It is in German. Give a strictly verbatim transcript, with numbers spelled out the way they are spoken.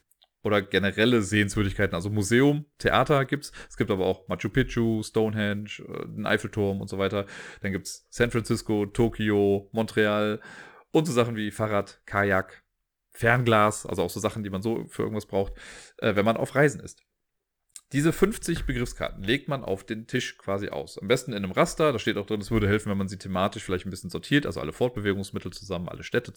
oder generelle Sehenswürdigkeiten. Also Museum, Theater gibt's. Es gibt aber auch Machu Picchu, Stonehenge, den Eiffelturm und so weiter. Dann gibt's San Francisco, Tokio, Montreal und so Sachen wie Fahrrad, Kajak, Fernglas, also auch so Sachen, die man so für irgendwas braucht, äh, wenn man auf Reisen ist. Diese fünfzig Begriffskarten legt man auf den Tisch quasi aus. Am besten in einem Raster, da steht auch drin, es würde helfen, wenn man sie thematisch vielleicht ein bisschen sortiert, also alle Fortbewegungsmittel zusammen, alle Städte